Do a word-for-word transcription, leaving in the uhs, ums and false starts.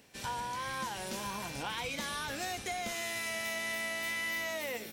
ああ愛なんて